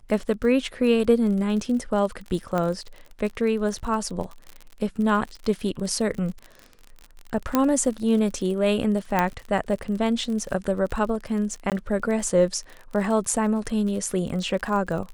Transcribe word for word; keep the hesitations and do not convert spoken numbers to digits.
If the breach created in nineteen twelve could be closed, victory was possible. If not, defeat was certain. A promise of unity lay in the fact that the conventions of the Republicans and Progressives were held simultaneously in Chicago.